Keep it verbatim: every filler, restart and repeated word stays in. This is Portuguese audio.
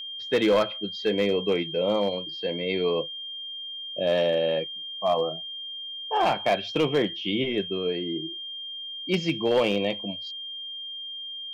estereótipo de ser meio doidão, de ser meio, é, como fala, ah, cara, extrovertido e easygoing, né, como